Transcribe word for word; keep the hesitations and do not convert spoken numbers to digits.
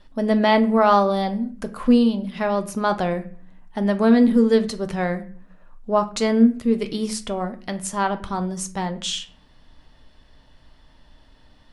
When the men were all in, the queen, Harold's mother, and the women who lived with her, walked in through the east door and sat upon this bench.